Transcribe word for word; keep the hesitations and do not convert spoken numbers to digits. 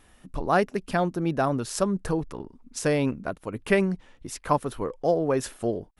politely counted me down the sum total, saying that for the king his coffers were always full,